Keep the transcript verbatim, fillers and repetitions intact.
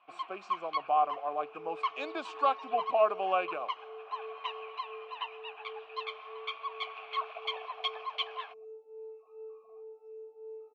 The spaces on the bottom are like the most indestructible part of a Lego.